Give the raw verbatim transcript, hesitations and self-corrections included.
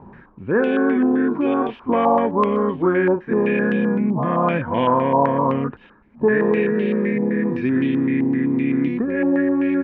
There is a flower within my heart, Daisy, Daisy.